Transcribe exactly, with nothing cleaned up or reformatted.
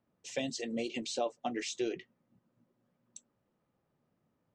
fence and made himself understood.